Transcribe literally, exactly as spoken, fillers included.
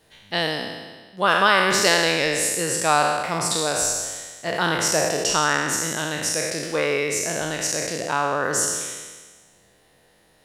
And my understanding is, is God comes to us at unexpected times, in unexpected ways, at unexpected hours.